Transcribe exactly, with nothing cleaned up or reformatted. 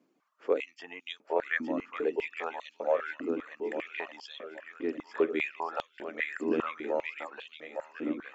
For any new program or political and moral and legal design could be rolled out to make learning more flexible.